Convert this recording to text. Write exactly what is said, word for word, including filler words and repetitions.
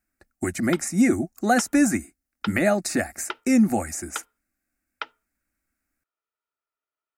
which makes you less busy. Mail checks, invoices,